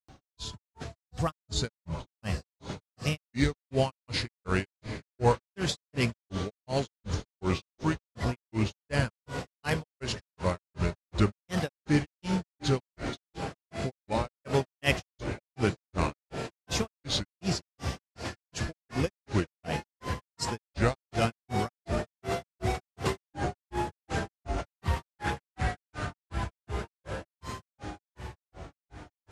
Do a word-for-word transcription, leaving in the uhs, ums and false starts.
processing plant and the washing area or other settings, the walls and floors frequently goes down. High moisture environment demand a fitting utilities for reliable connection all the time. The choice is easy. Toward liquid pipe is the job done right.